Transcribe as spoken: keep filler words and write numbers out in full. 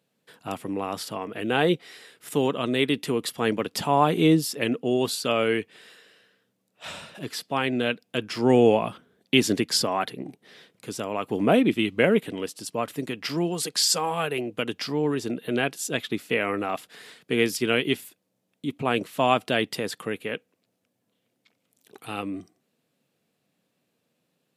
uh, from last time. And they thought I needed to explain what a tie is and also explain that a draw isn't exciting. Because they were like, well, maybe the American listeners might think a draw's exciting, but a draw isn't. And that's actually fair enough. Because, you know, if you're playing five-day test cricket, um,